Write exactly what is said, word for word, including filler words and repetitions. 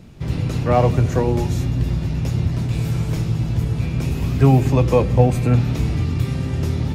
Throttle controls. Dual flip up holster.